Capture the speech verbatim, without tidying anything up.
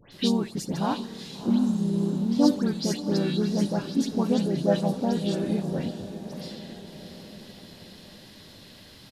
et cetera. Il semble que cette deuxième partie projette davantage urbaine.